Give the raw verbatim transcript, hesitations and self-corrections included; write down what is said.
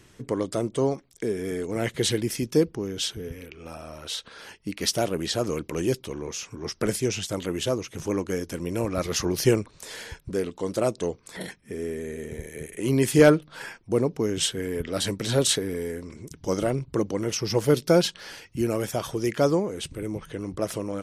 Por lo tanto, eh, una vez que se licite, pues eh, las y que está revisado el proyecto, los, los precios están revisados, que fue lo que determinó la resolución del contrato eh, inicial, bueno, pues eh, las empresas eh, podrán proponer sus ofertas y una vez adjudicado, esperemos que en un plazo no